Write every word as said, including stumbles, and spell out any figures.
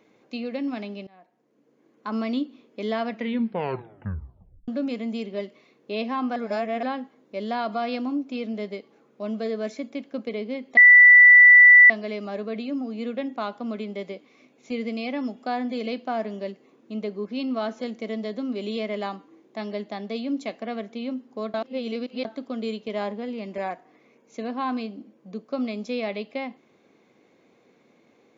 பக்தியுடன் வணங்கினார். அம்மணி, எல்லாவற்றையும் பார்த்து கொண்டும் இருந்தீர்கள். ஏகாம்பரரால் எல்லா அபாயமும் தீர்ந்தது. ஒன்பது வருஷத்திற்கு பிறகு தங்களை மறுபடியும் உயிருடன் பார்க்க முடிந்தது. சிறிது நேரம் உட்கார்ந்து இளைப்பாருங்கள். இந்த குகையின் வாசல் திறந்ததும் வெளியேறலாம். தங்கள் தந்தையும் சக்கரவர்த்தியும் கோட்டாக இழுவித்து கொண்டிருக்கிறார்கள் என்றார். சிவகாமி துக்கம் நெஞ்சை அடைக்க,